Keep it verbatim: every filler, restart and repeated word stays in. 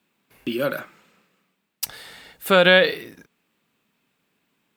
Det gör det. För...